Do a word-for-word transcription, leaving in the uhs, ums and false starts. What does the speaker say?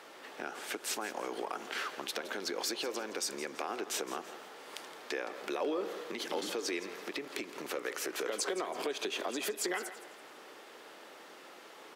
ja, für zwei Euro an. Und dann können Sie auch sicher sein, dass in Ihrem Badezimmer der blaue nicht aus Versehen mit dem pinken verwechselt wird. Ganz genau, richtig. Also ich finde es eine ganz...